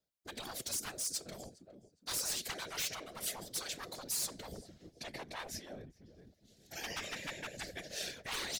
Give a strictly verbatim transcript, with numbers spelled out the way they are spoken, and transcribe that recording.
Bedarf des Ganzen zum Büro. Also ich kann in einer Stunde mit Flugzeug mal kurz zum Büro. Dekadenzien. Ja, ich